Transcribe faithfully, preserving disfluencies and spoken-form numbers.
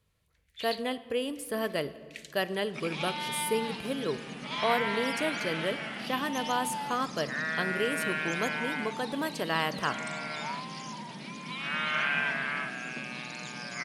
Colonel Prem Sahgal, colonel Gurbaksh Singh Dhillon और major general Shahnawaz खां पर अंग्रेज़ हुकूमत ने मुकदमा चलाया था।